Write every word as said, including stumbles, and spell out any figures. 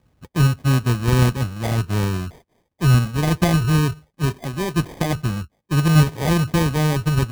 into the world of libraries. And what I found here is a little bit shocking. Even though I'm so glad I think